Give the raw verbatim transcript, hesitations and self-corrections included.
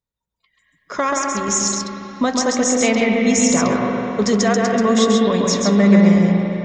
Crossbeast, much like a standard Beast Stout, will deduct emotion points from Mega Man.